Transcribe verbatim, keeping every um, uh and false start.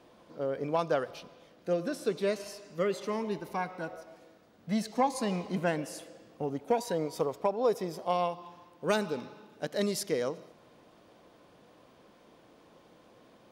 uh, in one direction. So this suggests very strongly the fact that these crossing events, or the crossing sort of probabilities, are random at any scale.